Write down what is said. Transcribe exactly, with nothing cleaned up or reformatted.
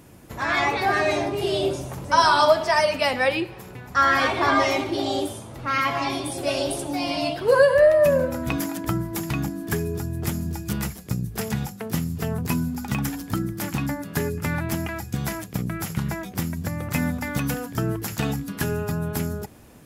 I come in peace. Oh, we'll try it again. Ready? I come in peace. Happy Space Week. Woohoo!